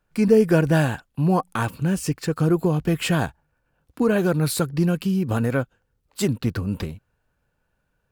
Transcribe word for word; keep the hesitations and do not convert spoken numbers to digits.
किँदै गर्दा म आफ्ना शिक्षकहरूको अपेक्षा पुरा गर्न सक्दिनँ कि भनेर चिन्तित हुन्थेँ।